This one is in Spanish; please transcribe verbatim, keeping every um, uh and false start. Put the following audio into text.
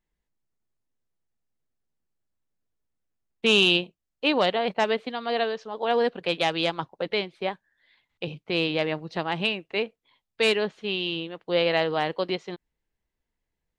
Sí, y bueno, esta vez sí no me gradué de summa cum laude porque ya había más competencia, este, ya había mucha más gente, pero sí me pude graduar con diecinueve.